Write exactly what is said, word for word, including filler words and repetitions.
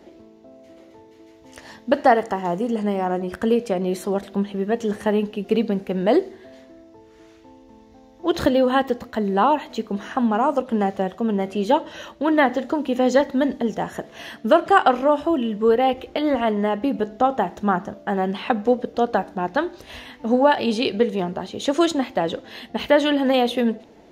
بالطريقه هذه. لهنايا راني قليت يعني صورت لكم الحبيبات الاخرين كي قريب نكمل، وتخليوها تتقلى راح تجيكم حمراء. درك نعطيها لكم النتيجه ونعطي لكم كيفاش جات من الداخل. دركا نروحوا للبوراك العنابي بالطو تاع طماطم. انا نحبه بالطو تاع طماطم، هو يجي بالفيونداشي. شوفوا واش نحتاجو. نحتاجو لهنايا شويه